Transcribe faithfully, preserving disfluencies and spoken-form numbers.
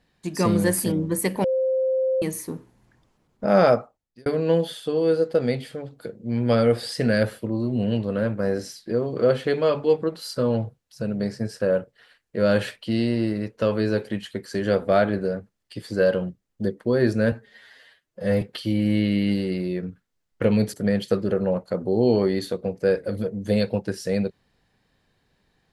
digamos Sim, assim. sim. Você com isso? Ah, eu não sou exatamente o ca- o maior cinéfilo do mundo, né? Mas eu, eu achei uma boa produção, sendo bem sincero. Eu acho que talvez a crítica que seja válida que fizeram depois, né? É que para muitos também a ditadura não acabou, e isso aconte vem acontecendo